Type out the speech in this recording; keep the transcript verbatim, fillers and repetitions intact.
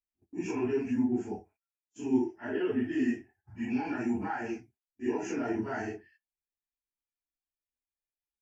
Which one of them do you go for? So at the end of the day, the one that you buy, the option that you buy,